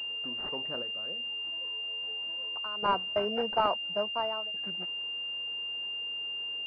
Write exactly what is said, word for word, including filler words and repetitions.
သူဆုံးဖြတ်လိုက်ပါတယ်အာနာသိမှုကြောင့်ဒုက္ခရောက်တဲ့ပြည်သူ